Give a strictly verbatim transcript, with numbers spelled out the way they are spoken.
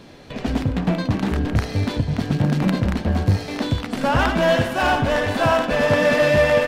Zambe, zambe, zambe.